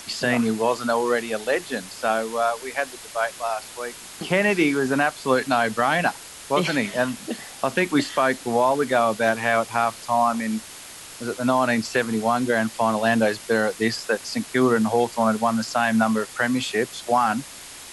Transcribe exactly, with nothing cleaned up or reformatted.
seen who wasn't already a legend. So uh, we had the debate last week. Kennedy was an absolute no-brainer, wasn't he? And I think we spoke a while ago about how at half-time in, was it the nineteen seventy-one grand final, Lando's better at this, that St Kilda and Hawthorn had won the same number of premierships, one,